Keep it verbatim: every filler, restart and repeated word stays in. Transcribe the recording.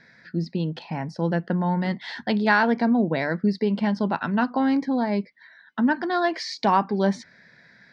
who's being canceled at the moment. Like, yeah, like I'm aware of who's being canceled, but I'm not going to like, I'm not going to like stop listening